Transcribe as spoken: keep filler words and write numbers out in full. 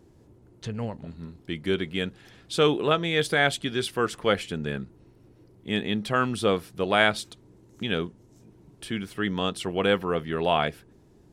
to normal. Mm-hmm. Be good again. So let me just ask you this first question then. In in terms of the last, you know, two to three months or whatever of your life,